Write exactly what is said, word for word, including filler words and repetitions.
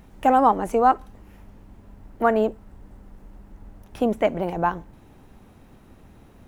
แกลองบอกมาสิว่าวันนี้ทีมสเต็ปเป็นยังไงบ้าง